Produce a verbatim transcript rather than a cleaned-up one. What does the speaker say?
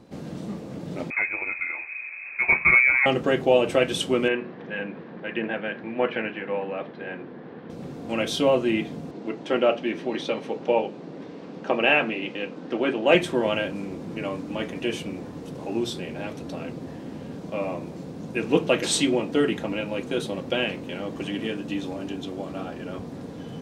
On the break wall, I tried to swim in, and I didn't have much energy at all left. And when I saw the what turned out to be a forty-seven foot boat coming at me, it, the way the lights were on it, and you know my condition, hallucinating half the time. Um, it looked like a C one thirty coming in like this on a bank, you know, because you could hear the diesel engines and whatnot, you know.